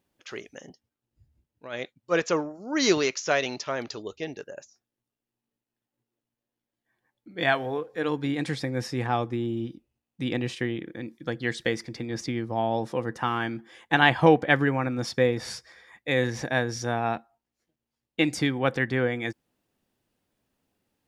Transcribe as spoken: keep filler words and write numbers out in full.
treatment, right? But it's a really exciting time to look into this. Yeah, well, it'll be interesting to see how the the industry and like your space continues to evolve over time. And I hope everyone in the space is as uh, into what they're doing as